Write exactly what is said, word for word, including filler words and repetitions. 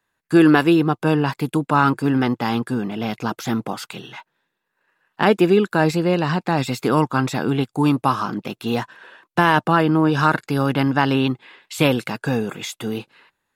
Kylmä viima pöllähti tupaan kylmentäen kyyneleet lapsen poskille. Äiti vilkaisi vielä hätäisesti olkansa yli kuin pahantekijä. Pää painui hartioiden väliin, selkä köyristyi.